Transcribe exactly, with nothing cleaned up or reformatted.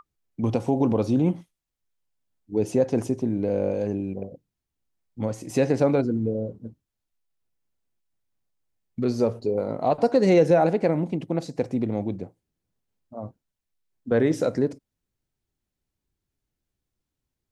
بوتافوجو البرازيلي، وسياتل سيتي ال ال- ما- سياتل ساوندرز ال- بالظبط. اعتقد هي زي على فكره ممكن تكون نفس الترتيب اللي موجود ده. اه. باريس اتلتيكو.